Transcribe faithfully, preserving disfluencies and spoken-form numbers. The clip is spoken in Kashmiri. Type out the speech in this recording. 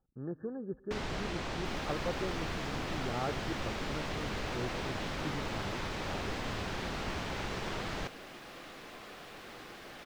مےٚ چھُنہٕ یِتھ کٔنۍ البتہ مےٚ چھُ یاد کہِ بچپنس منٛز